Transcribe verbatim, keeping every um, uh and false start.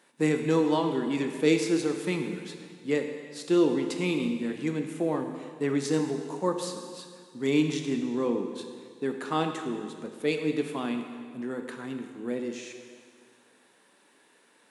They have no longer either faces or fingers, yet still retaining their human form, they resemble corpses ranged in rows, their contours but faintly defined under a kind of reddish